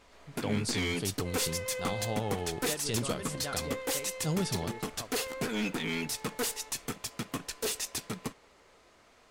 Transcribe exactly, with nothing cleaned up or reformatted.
东京飞东京，然后先转福冈。那为什么？